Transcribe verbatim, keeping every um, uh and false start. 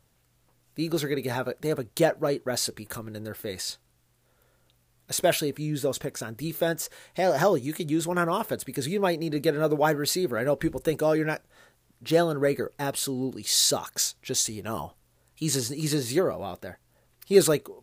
The Eagles are going to have a, they have a get-right recipe coming in their face. Especially if you use those picks on defense. Hell, hell, you could use one on offense because you might need to get another wide receiver. I know people think, oh, you're not... Jalen Reagor absolutely sucks, just so you know. He's a, he's a zero out there. He has like